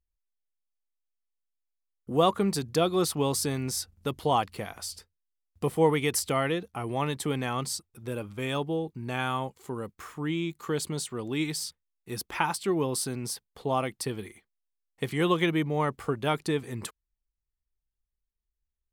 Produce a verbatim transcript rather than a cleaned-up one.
Welcome to Douglas Wilson's The Plodcast. Before we get started, I wanted to announce that available now for a pre-Christmas release is Pastor Wilson's Plodactivity. If you're looking to be more productive in